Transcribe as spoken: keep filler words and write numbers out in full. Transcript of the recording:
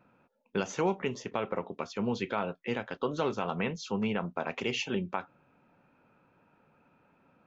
La seua principal preocupació musical era que tots els elements s'uniren per acréixer l'impacte.